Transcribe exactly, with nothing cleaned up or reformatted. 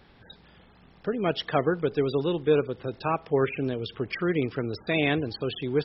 pretty much covered, but there was a little bit of a, the top portion that was protruding from the sand, and so she whisked